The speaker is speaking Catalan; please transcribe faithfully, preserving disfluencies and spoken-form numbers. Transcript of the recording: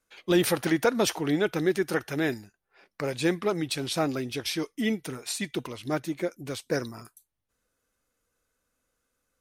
La infertilitat masculina també té tractament, per exemple mitjançant la injecció intracitoplasmàtica d'esperma.